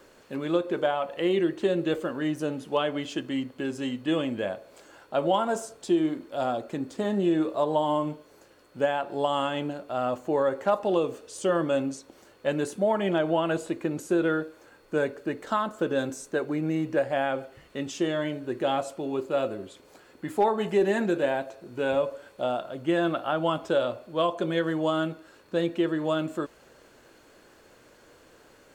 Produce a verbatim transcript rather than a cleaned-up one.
And we looked about eight or ten different reasons why we should be busy doing that. I want us to uh, continue along that line uh, for a couple of sermons. And this morning I want us to consider the, the confidence that we need to have in sharing the gospel with others. Before we get into that, though, uh, again, I want to welcome everyone, thank everyone for